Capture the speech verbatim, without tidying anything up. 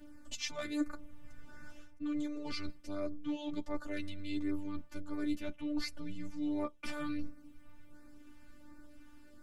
человек, ну, не может а, долго, по крайней мере, вот говорить о том, что его